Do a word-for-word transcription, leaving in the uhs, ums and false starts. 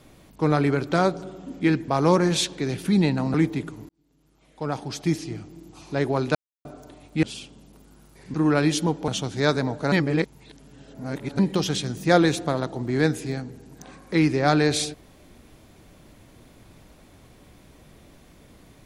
con la libertad y el valores que definen a un político, con la justicia, la igualdad y el pluralismo por la sociedad democrática, elementos esenciales para la convivencia e ideales